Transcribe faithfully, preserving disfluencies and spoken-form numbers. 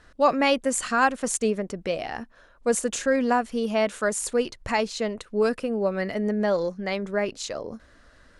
What made this harder for Stephen to bear was the true love he had for a sweet, patient, working woman in the mill named Rachel.